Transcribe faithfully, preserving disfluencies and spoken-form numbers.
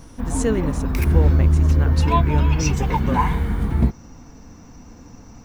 The silliness of the form makes it an absolutely unreadable book.